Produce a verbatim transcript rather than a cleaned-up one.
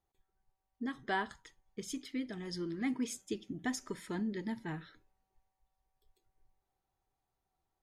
Narbarte est située dans la zone linguistique bascophone de Navarre.